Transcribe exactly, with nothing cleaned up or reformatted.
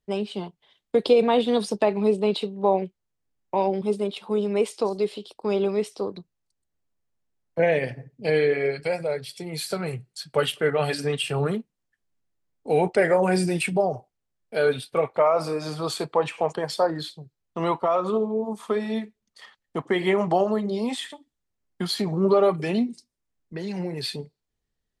Resident é. Porque imagina você pega um Resident bom ou um Resident ruim o mês todo e fique com ele o mês todo. É, é verdade, tem isso também. Você pode pegar um Resident ruim ou pegar um Resident bom. É, de trocar, às vezes você pode compensar isso. No meu caso, foi. Eu peguei um bom no início e o segundo era bem, bem ruim, assim.